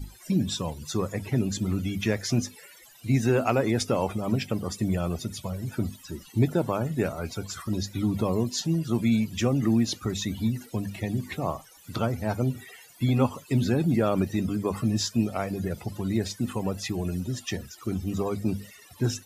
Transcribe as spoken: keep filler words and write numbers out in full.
Theme-Song zur Erkennungsmelodie Jacksons. Diese allererste Aufnahme stammt aus dem Jahr neunzehnhundertzweiundfünfzig. Mit dabei der Altsaxophonist Lou Donaldson sowie John Lewis, Percy Heath und Kenny Clarke. Drei Herren, die noch im selben Jahr mit den Vibraphonisten eine der populärsten Formationen des Jazz gründen sollten. Das